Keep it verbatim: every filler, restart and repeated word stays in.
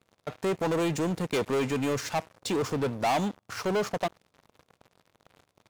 রাখতে পনেরোই জুন থেকে প্রয়োজনীয় সাতটি ওষুধের দাম ষোলো শতাংশ